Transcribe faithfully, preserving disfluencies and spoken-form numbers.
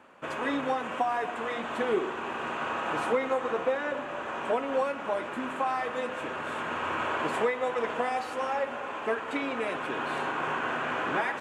three one five three two. The swing over the bed, twenty-one point two five inches. The swing over the cross slide, thirteen inches. Max